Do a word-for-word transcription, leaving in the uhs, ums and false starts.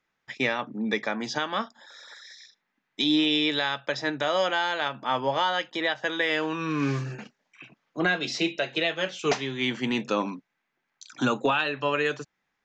de Kami-sama. Y la presentadora, la abogada, quiere hacerle un, una visita, quiere ver su Ryugi infinito. Lo cual el pobre Yoto